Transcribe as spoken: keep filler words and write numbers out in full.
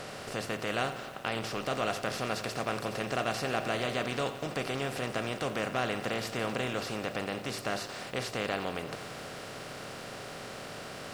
de tela ha insultado a las personas que estaban concentradas en la playa y ha habido un pequeño enfrentamiento verbal entre este hombre y los independentistas. Este era el momento.